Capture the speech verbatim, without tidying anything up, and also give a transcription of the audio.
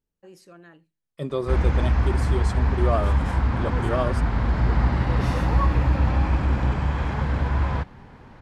adicional. Entonces te tenés que ir sí o sí a un privado. Y los privados